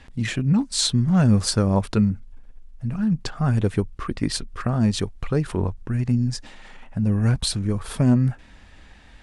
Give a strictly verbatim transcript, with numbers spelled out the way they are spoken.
You should not smile so often, and I am tired of your pretty surprise, your playful upbraidings, and the raps of your fan.